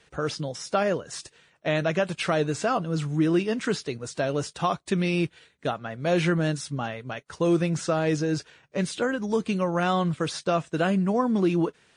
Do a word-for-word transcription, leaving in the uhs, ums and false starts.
personal stylist. And I got to try this out, and it was really interesting. The stylist talked to me, got my measurements, my, my clothing sizes, and started looking around for stuff that I normally would,